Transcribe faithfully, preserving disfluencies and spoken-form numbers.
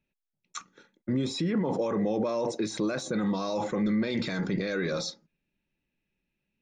The Museum of Automobiles is less than a mile from the main camping areas.